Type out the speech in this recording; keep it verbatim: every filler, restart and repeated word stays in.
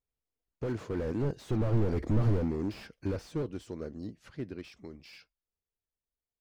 Paul Follen se marie avec Maria Munch, la sœur de son ami Friedrich Munch.